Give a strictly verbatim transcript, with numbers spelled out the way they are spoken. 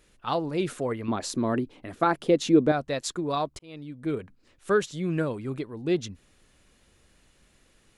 I'll lay for you, my smarty, and if I catch you about that school, I'll tan you good. First you know you'll get religion.